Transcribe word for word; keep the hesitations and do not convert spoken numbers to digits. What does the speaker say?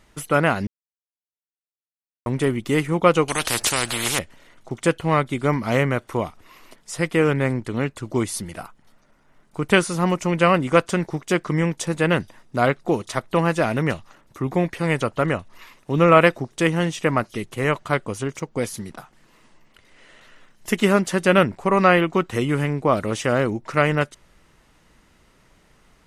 수단의 안 경제위기에 효과적으로 대처하기 위해 국제통화기금 아이엠에프와 세계은행 등을 두고 있습니다. 구테레스 사무총장은 이 같은 국제금융체제는 낡고 작동하지 않으며 불공평해졌다며 오늘날의 국제 현실에 맞게 개혁할 것을 촉구했습니다. 특히 현 체제는 코로나십구 대유행과 러시아의 우크라이나